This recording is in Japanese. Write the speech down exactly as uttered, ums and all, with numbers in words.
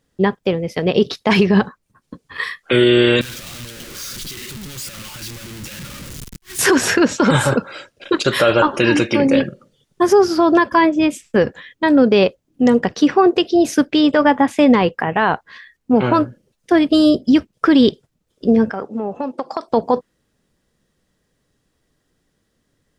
なってるんですよね、液体が。えー、なんかあの、ジェットコースターの始まりみたいな。そうそうそうそう。ちょっと上がってる時みたいな。あ、そうそう、そんな感じです。なので、なんか基本的にスピードが出せないから、もう本当にゆっくり、うん、なんかもう本当コトコト